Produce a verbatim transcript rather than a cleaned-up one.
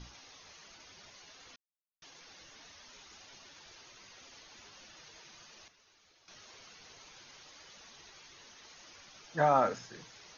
Ah, sì.